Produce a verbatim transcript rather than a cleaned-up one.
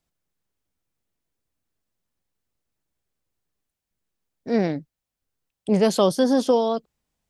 嗯，你的手势是说